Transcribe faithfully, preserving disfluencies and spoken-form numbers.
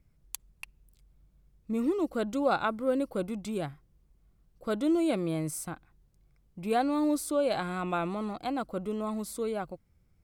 Mihunu kwadu a abere ne kwadu dua. Kwadu no yɛ mmiɛnsa. Dua no ahosuo yɛ ahabanmono ɛna kwadu no ahosuo yɛ akɔkɔɔ.